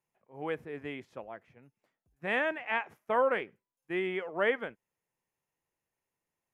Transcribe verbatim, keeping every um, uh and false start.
with the selection. Then at thirty, the Ravens